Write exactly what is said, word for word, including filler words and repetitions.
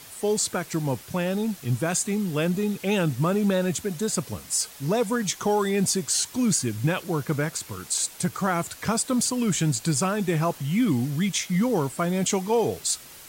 Full spectrum of planning, investing, lending, and money management disciplines. Leverage Corient's exclusive network of experts to craft custom solutions designed to help you reach your financial goals.